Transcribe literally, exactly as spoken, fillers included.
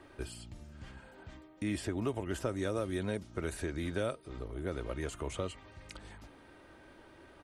Y segundo, porque esta diada viene precedida, oiga, de varias cosas.